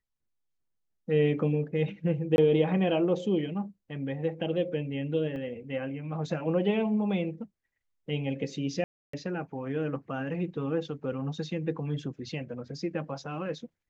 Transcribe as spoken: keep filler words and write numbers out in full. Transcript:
Eh, como que debería generar lo suyo, ¿no? En vez de estar dependiendo de, de, de alguien más. O sea, uno llega a un momento en el que sí se agradece el apoyo de los padres y todo eso, pero uno se siente como insuficiente. No sé si te ha pasado eso.